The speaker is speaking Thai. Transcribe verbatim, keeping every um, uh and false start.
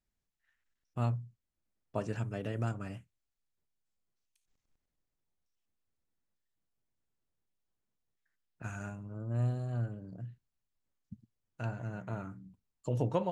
ว่าพอจะทำอะไรได้บ้างไหมอ่าอ่าอ่าอ่าของผมก็ม